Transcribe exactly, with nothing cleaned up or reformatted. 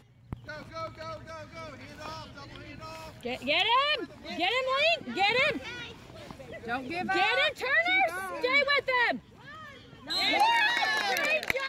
Go, go, go, go, go. Hand off, double hand off. Get, get him. Get him, Lane. Get him. Don't give up. Get him, Turner. Stay with him. No. Yeah. Great job.